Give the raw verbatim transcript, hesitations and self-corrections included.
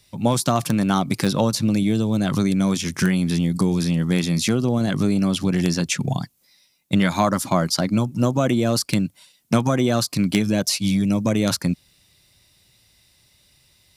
Most often than not, because ultimately you're the one that really knows your dreams and your goals and your visions. You're the one that really knows what it is that you want in your heart of hearts. Like no, nobody else can, nobody else can give that to you. Nobody else can.